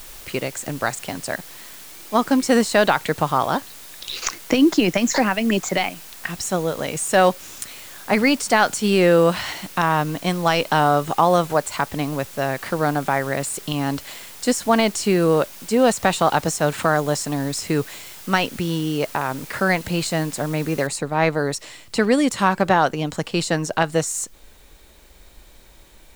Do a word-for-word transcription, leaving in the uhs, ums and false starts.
Therapeutics and breast cancer. Welcome to the show, Doctor Puhala. Thank you. Thanks for having me today. Absolutely. So I reached out to you um, in light of all of what's happening with the coronavirus, and just wanted to do a special episode for our listeners who might be um, current patients or maybe they're survivors, to really talk about the implications of this